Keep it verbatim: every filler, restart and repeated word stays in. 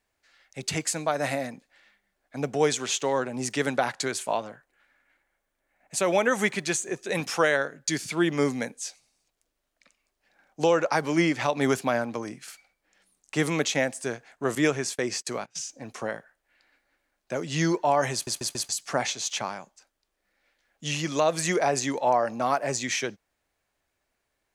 He takes him by the hand, and the boy's restored, and he's given back to his father. And so I wonder if we could just, in prayer, do three movements. Lord, I believe, help me with my unbelief. Give him a chance to reveal his face to us in prayer. That you are his, his, his precious child. He loves you as you are, not as you should.